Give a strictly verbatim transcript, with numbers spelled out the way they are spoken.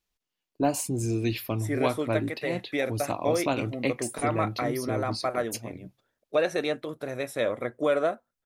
Lassen Sie sich von Si hoher resulta que te Qualität, despiertas großer hoy Auswahl y und junto a tu cama hay exzellentem una Service lámpara de un genio, überzeugen. ¿cuáles serían tus tres deseos? Recuerda